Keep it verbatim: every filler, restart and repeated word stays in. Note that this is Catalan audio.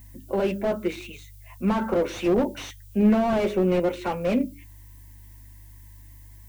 la hipòtesi macro-silux no és universalment